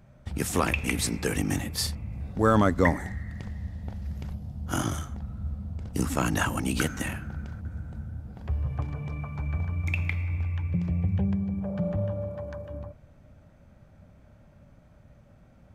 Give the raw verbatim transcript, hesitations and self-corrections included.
Your flight leaves in thirty minutes. Where am I going? Huh? You'll find out when you get there.